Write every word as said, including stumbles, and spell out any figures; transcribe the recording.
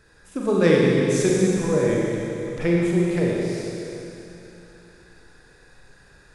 The lady in Sydney Parade, a painful case.